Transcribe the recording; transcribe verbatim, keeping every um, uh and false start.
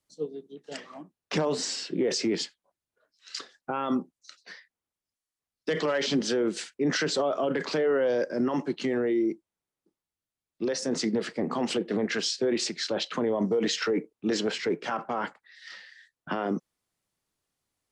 So they did that wrong? Cal's, yes, he is. Um, declarations of interest. I, I'll declare a, a non-pecuniary, less than significant conflict of interest, thirty-six slash twenty-one Burleigh Street, Elizabeth Street car park. Um,